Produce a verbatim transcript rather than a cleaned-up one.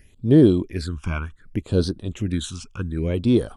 New is emphatic because it introduces a new idea.